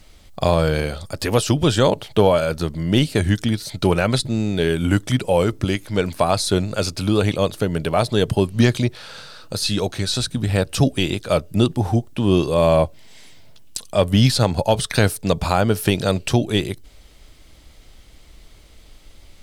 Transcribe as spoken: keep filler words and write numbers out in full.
Og, øh, og det var super sjovt. Det var altså mega hyggeligt. Det var nærmest en øh, lykkeligt øjeblik mellem far og søn. Altså, det lyder helt åndssvagt, men det var sådan noget, jeg prøvede virkelig at sige, okay, så skal vi have to æg, og ned på hug, du ved, og, og vise ham på opskriften og pege med fingeren, to æg.